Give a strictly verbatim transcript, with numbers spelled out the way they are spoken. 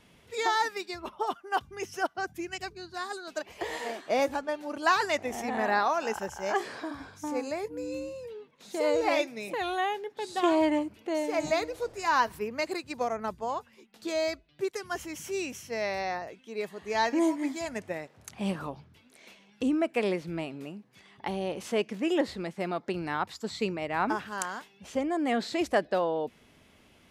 Τι και εγώ νόμιζα ότι είναι κάποιος άλλος. Ε, θα με μουρλάνετε σήμερα όλες σας, ε. Σελένη... Σελένη. Σελένη Πεντά. Σελένη Φωτιάδη, μέχρι εκεί μπορώ να πω. Και πείτε μας εσείς, ε, κύριε Φωτιάδη, πού πηγαίνετε. Εγώ είμαι καλεσμένη ε, σε εκδήλωση με θέμα pin-ups το σήμερα. Αχα. Σε ένα νεοσύστατο